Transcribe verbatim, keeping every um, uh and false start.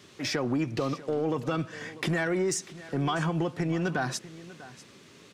show. We've done all of them. Canary is, in my humble opinion, the best.